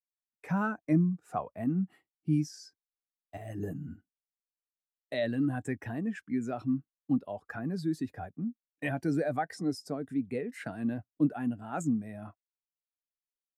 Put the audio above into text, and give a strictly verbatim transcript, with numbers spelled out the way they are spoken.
K M V N hieß Alan. Alan hatte keine Spielsachen und auch keine Süßigkeiten. Er hatte so erwachsenes Zeug wie Geldscheine und ein Rasenmäher.